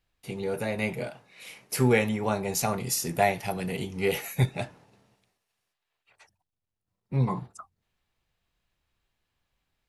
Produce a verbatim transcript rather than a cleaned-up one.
停留在那个 two N E one 跟少女时代他们的音乐。嗯，